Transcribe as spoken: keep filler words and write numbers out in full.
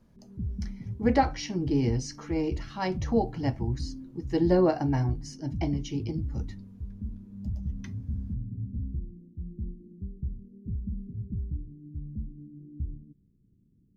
Reduction gears create high torque levels with the lower amounts of energy input.